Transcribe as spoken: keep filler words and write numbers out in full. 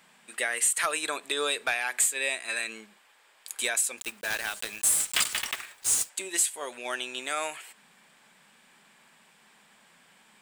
you guys tell you don't do it by accident, and then yeah, something bad happens. Just do this for a warning, you know.